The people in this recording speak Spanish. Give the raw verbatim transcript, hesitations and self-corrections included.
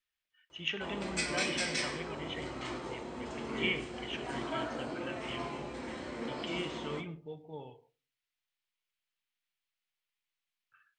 Sí, yo lo tengo muy claro y ya lo charlé con ella y le, le- le expliqué que yo no le quiero hacer perder tiempo y que soy un poco